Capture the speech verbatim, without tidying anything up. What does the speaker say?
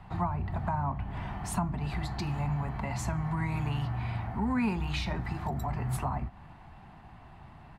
write about somebody who's dealing with this and really, really show people what it's like.